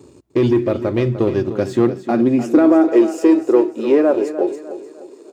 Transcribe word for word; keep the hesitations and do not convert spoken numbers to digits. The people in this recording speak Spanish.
El Departamento de Educación administraba el centro y era responsable